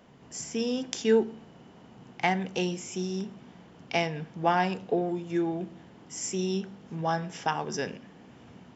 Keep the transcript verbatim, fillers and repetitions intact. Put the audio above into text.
C Cube M A C and Y O U C one thousand